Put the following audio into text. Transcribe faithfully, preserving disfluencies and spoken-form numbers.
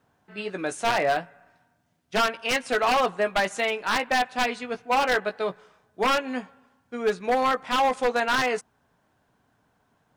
be the Messiah, John answered all of them by saying, I baptize you with water, but the one who is more powerful than I is